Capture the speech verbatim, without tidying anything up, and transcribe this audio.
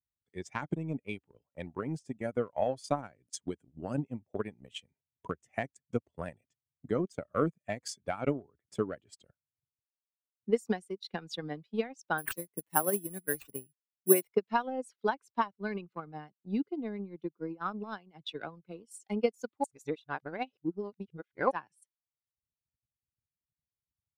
is happening in April and brings together all sides with one important mission: protect the planet. Go to earth x dot org to register. This message comes from N P R sponsor Capella University. With Capella's FlexPath learning format, you can earn your degree online at your own pace and get support.